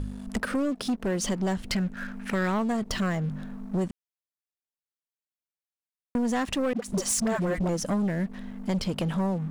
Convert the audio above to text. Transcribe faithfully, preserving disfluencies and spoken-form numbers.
The cruel keepers had left him for all that time with. He was afterwards discovered by his owner and taken home.